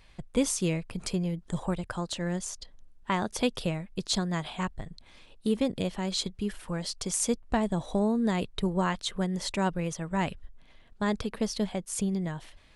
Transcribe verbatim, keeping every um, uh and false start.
But this year, continued the horticulturist, I'll take care it shall not happen, even if I should be forced to sit by the whole night to watch when the strawberries are ripe. Monte Cristo had seen enough.